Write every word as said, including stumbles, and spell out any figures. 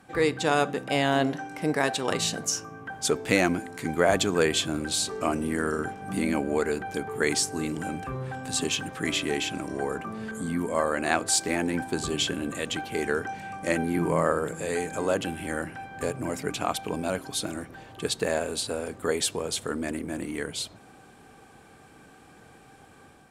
Great job and congratulations. So Pam, congratulations on your being awarded the Grace Leland Physician Appreciation Award. You are an outstanding physician and educator, and you are a, a legend here at Northridge Hospital Medical Center, just as uh, Grace was for many, many years.